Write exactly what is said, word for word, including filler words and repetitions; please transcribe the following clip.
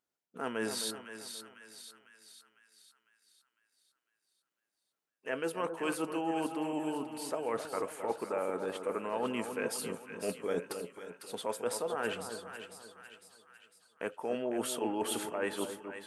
Não, mas é a mesma coisa do, do, do Star Wars, cara. O foco da, da história não é o universo completo. São só os personagens. É como o Soluço faz o